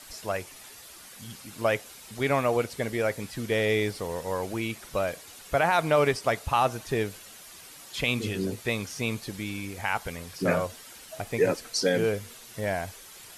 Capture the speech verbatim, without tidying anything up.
It's like, like we don't know what it's going to be like in two days or, or a week, but but I have noticed like positive changes mm-hmm. and things seem to be happening. So yeah. I think yep, it's same. good. Yeah.